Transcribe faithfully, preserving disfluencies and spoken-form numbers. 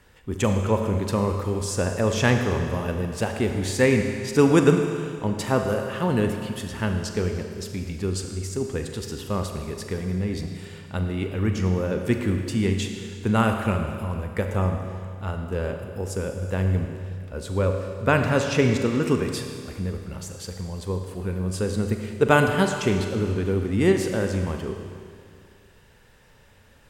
With John McLaughlin guitar, of course, uh, El Shankar on violin, Zakir Hussain still with them on tabla. How on earth he keeps his hands going at the speed he does, and he still plays just as fast when he gets going, amazing. And the original uh, Viku T H Vinayakran on a gatam and uh, also a dangam as well. The band has changed a little bit. I can never pronounce that second one as well before anyone says anything. The band has changed a little bit over the years, as you might